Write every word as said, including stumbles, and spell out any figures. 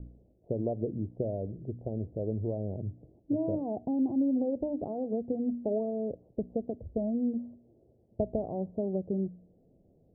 So I love that you said, just trying to show them who I am. Yeah, okay. And I mean, labels are looking for specific things, but they're also looking